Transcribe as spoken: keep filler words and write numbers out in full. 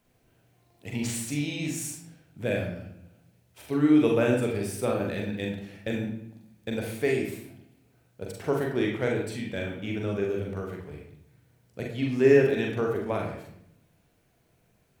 And he sees them through the lens of his Son and, and, and, and the faith that's perfectly accredited to them, even though they live imperfectly. Like, you live an imperfect life.